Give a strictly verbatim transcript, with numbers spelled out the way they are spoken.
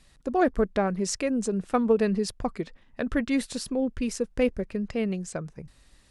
The boy put down his skins and fumbled in his pocket and produced a small piece of paper containing something.